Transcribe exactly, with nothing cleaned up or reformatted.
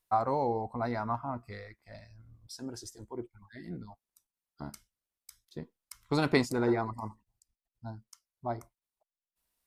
con la Yamaha che, che sembra si stia un po' riprendendo. Eh, sì. Cosa ne pensi della Yamaha? Eh, vai.